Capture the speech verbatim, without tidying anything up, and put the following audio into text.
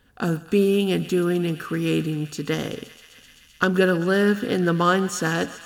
of being and doing and creating today. I'm going to live in the mindset